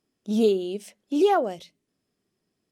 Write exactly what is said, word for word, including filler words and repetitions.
Léamh leabhar.